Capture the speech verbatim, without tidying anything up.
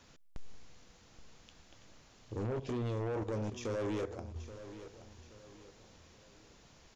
внутренние органы человека